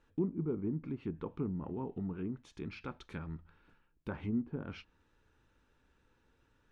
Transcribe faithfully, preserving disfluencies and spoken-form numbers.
Unüberwindliche Doppelmauer umringt den Stadtkern. Dahinter